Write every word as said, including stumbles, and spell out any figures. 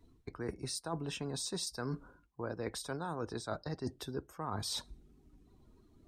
establishing a system where the externalities are added to the price.